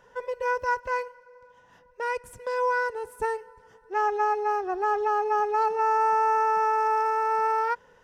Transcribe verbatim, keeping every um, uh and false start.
Let me do that thing, makes me wanna sing. La la la la la la la la la.